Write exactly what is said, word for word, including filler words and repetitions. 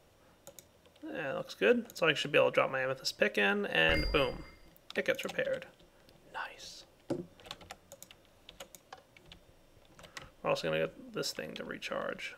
Yeah, looks good. So I should be able to drop my amethyst pick in, and boom, it gets repaired. Nice. We're also going to get this thing to recharge.